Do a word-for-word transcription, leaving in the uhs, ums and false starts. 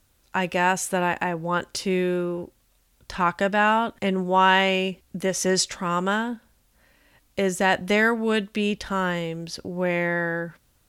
I guess, that I, I want to talk about and why this is trauma is that there would be times where